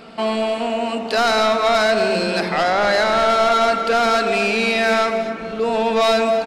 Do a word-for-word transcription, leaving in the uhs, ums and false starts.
والحياة ليبلوكم